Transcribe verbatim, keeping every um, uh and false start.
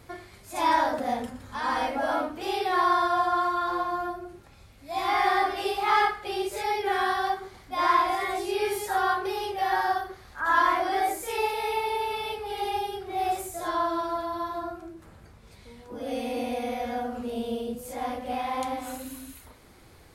Tell them I won't be long. They'll be happy to know that as you saw me go, I was singing this song. We'll meet again.